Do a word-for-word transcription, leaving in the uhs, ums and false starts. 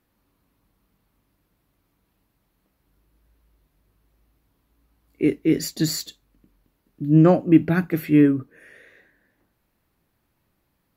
It, it's just knocked me back a few